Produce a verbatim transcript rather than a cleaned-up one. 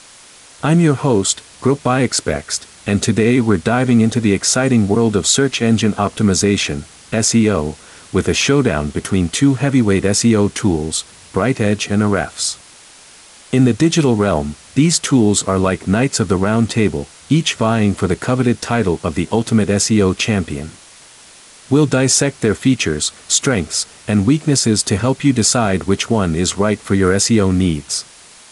I'm your host, GroupByExpect, and today we're diving into the exciting world of search engine optimization, S E O, with a showdown between two heavyweight S E O tools, BrightEdge and Ahrefs. In the digital realm, these tools are like knights of the round table, each vying for the coveted title of the ultimate S E O champion. We'll dissect their features, strengths, and weaknesses to help you decide which one is right for your S E O needs.